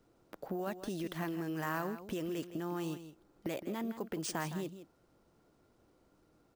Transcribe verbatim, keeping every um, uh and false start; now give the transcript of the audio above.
ครัวที่อยู่ทางเมืองลาวเพียงเล็กน้อยและนั่นก็เป็นสาเหตุ